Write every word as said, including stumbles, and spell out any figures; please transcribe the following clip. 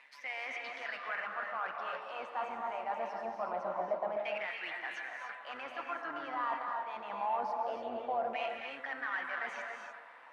Ustedes, y que recuerden por favor que estas entregas de estos informes son completamente gratuitas. En esta oportunidad tenemos el informe Un Carnaval de Resistencia.